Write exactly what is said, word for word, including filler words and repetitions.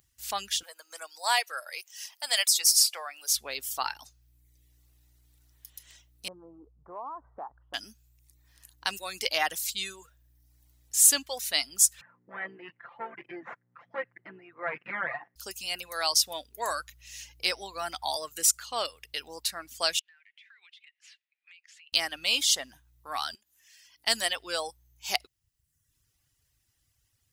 function in the minim library, and then it's just storing this wave file. In the draw section, I'm going to add a few simple things. When the code is clicked in the right area, clicking anywhere else won't work. It will run all of this code. It will turn flush now to true, which gets, makes the animation run, and then it will